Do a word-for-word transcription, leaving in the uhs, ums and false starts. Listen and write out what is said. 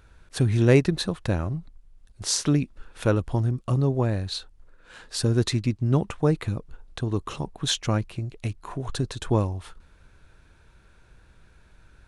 So he laid himself down, and sleep fell upon him unawares, so that he did not wake up till the clock was striking a quarter to twelve.